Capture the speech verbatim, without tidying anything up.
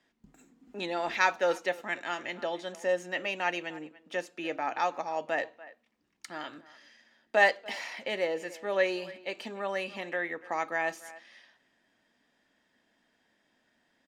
you know, have those different um, indulgences, and it may not even just be about alcohol, but um, but it is. It's really, it can really hinder your progress.